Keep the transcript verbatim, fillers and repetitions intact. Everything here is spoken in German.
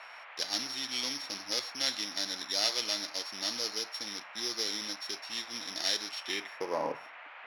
Der Ansiedelung von Höffner ging eine jahrelange Auseinandersetzung mit Bürgerinitiativen in Eidelstedt voraus.